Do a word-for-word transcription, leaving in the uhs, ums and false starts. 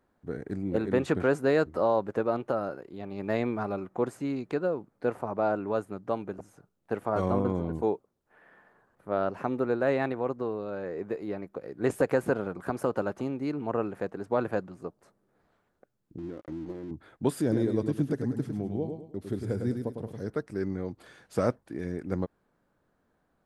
البنش بريس ديت اه بتبقى انت يعني نايم على الكرسي كده، وبترفع بقى الوزن الدمبلز، ترفع الدمبلز اه. لفوق. فالحمد لله يعني برضو آه، إد- يعني ك- لسه كاسر ال خمسة وثلاثين دي المرة اللي فاتت، الأسبوع اللي فات بالظبط. يا أمام. بص يعني لطيف انت كملت في الموضوع في هذه الفتره في حياتك، لانه ساعات آه، لما